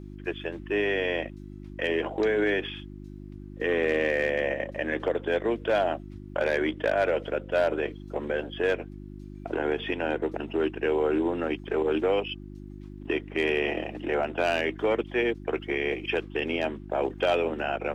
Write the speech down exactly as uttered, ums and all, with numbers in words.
presenté el jueves eh, en el corte de ruta para evitar o tratar de convencer a los vecinos de Rocantuel Trébol uno y Trébol dos de que levantaran el corte porque ya tenían pautado una